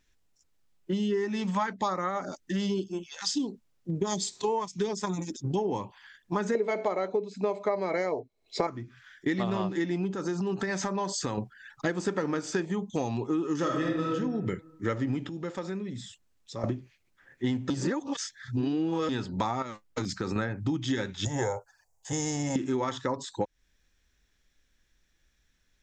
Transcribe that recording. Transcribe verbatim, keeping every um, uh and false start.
e ele vai parar e, e, assim, gastou, deu uma acelerada boa, mas ele vai parar quando o sinal ficar amarelo, sabe? Ele não, Aham. ele muitas vezes não tem essa noção. Aí você pega, mas você viu como? Eu, eu já vi andando de Uber, já vi muito Uber fazendo isso, sabe? Então, e algumas umas básicas, né, do dia a dia que eu acho que a autoescola